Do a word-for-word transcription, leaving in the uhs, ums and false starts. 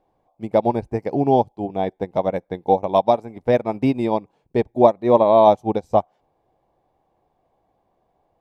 mikä monesti ehkä unohtuu näiden kavereiden kohdalla, varsinkin Fernandinho on Pep Guardiolalla alaisuudessa